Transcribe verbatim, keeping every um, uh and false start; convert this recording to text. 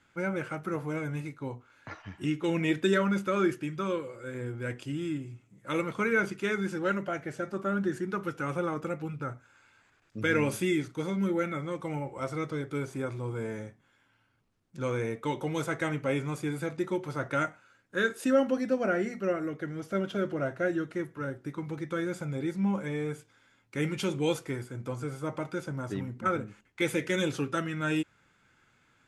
voy a viajar pero fuera de México. Y con unirte ya a un estado distinto eh, de aquí. A lo mejor ya si quieres dices, bueno, para que sea totalmente distinto, pues te vas a la otra punta. Pero Ujú. sí, cosas muy buenas, ¿no? Como hace rato que tú decías lo de lo de co- cómo, es acá mi país, ¿no? Si es desértico, pues acá eh, sí va un poquito por ahí, pero lo que me gusta mucho de por acá, yo que practico un poquito ahí de senderismo, es que hay muchos bosques, entonces esa parte se me hace muy Sí. padre. Ujú. Que sé que en el sur también hay